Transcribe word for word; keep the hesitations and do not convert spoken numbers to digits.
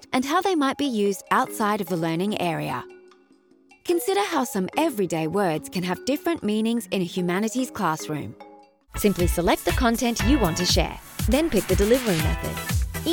and how they might be used outside of the learning area. Consider how some everyday words can have different meanings in a humanities classroom. Simply select the content you want to share, then pick the delivery method.